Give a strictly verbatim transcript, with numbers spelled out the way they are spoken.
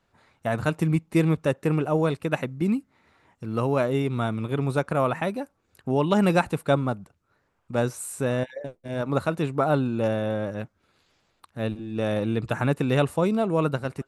يعني دخلت الميد ترم بتاع الترم الاول كده حبيني، اللي هو ايه، ما من غير مذاكره ولا حاجه. والله نجحت في كام ماده. بس آه، آه، ما دخلتش بقى ال ال الامتحانات اللي هي الفاينل، ولا دخلت